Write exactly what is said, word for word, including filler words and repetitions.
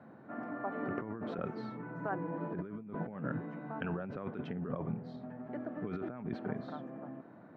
The proverb says, they live in the corner and rent out the chamber ovens. It was a family space.